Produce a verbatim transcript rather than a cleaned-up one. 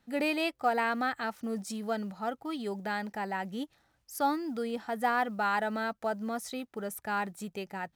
हेगडेले कलामा आफ्नो जीवनभरको योगदानका लागि सन् दुई हजार बाह्रमा पद्मश्री पुरस्कार जितेका